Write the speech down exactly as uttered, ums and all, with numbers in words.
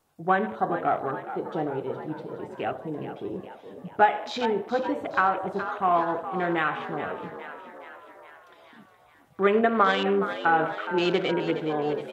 one public artwork that generated utility scale clean energy, but to put this out as a call internationally. Bring the minds of creative individuals